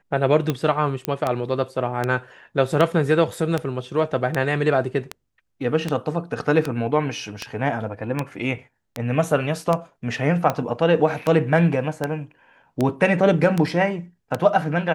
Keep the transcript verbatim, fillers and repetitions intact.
انا برضو بصراحه مش موافق على الموضوع ده بصراحه. انا لو صرفنا زياده وخسرنا في المشروع، طب احنا هنعمل ايه بعد كده؟ يا باشا تتفق تختلف، الموضوع مش مش خناقه. انا بكلمك في ايه؟ ان مثلا يا اسطى مش هينفع تبقى طالب واحد طالب مانجا مثلا، والتاني طالب جنبه شاي، فتوقف المانجا